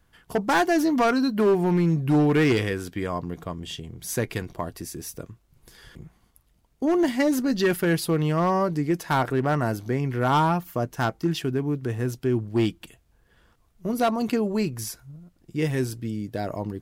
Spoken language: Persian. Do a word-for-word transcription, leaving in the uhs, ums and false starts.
خب بعد از این وارد دومین دوره حزبی آمریکا میشیم، Second Party System. اون حزب جفرسونیا دیگه تقریبا از بین رفت و تبدیل شده بود به حزب ویگ. اون زمان که ویگز یه حزبی در آمریکا